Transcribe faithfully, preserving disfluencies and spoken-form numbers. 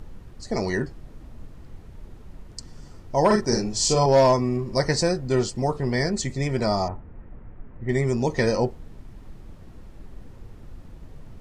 It's kind of weird. Alright then, so um, like I said, there's more commands. You can even uh, you can even look at it. Oh,